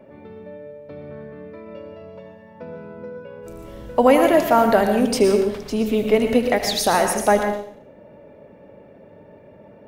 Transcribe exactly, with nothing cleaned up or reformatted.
A way that I found on YouTube to view guinea pig exercise is by